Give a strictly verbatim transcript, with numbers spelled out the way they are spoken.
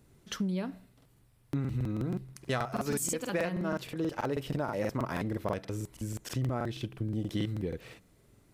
Turnier. Mhm. Ja, also jetzt werden natürlich alle Kinder erstmal eingeweiht, dass es dieses Trimagische Turnier geben wird.